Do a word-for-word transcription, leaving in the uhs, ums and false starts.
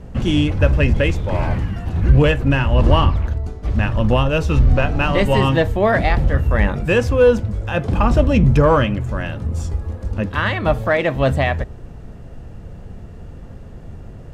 Key that plays baseball with Matt LeBlanc. Matt LeBlanc. This was Matt LeBlanc. This is before or after Friends? This was uh, possibly during Friends. I, I am afraid of what's happening.